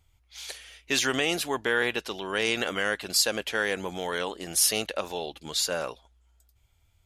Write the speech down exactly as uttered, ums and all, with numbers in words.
His remains were buried at the Lorraine American Cemetery and Memorial in Saint-Avold, Moselle.